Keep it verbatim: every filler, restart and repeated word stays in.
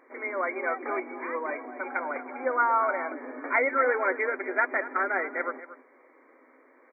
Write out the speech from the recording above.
to me, like, you know, could we do, like, some kind of, like, feel out, and I didn't really want to do that because at that time I had never